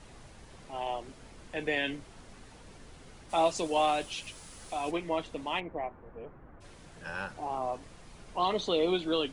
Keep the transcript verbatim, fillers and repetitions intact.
Um, and then I also watched, I uh, went and watched the Minecraft movie. Ah. Um, honestly, it was really,